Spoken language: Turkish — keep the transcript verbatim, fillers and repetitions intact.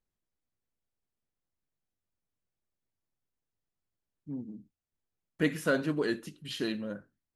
Hmm. Peki sence bu etik bir şey mi?